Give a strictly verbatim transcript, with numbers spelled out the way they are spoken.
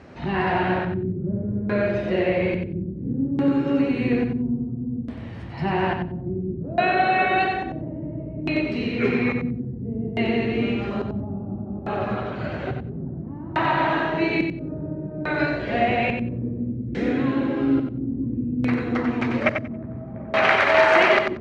Happy birthday to you. Happy birthday, dear Cindy Clark. Happy birthday to you.